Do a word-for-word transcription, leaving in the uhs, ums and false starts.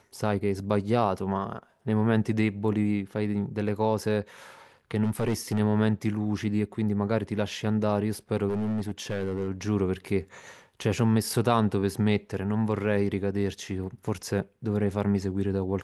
sai che hai sbagliato, ma nei momenti deboli fai di- delle cose che non faresti nei momenti lucidi e quindi magari ti lasci andare. Io spero che non mi succeda, te lo giuro, perché cioè, ci ho messo tanto per smettere, non vorrei ricaderci, forse dovrei farmi seguire da qualcuno.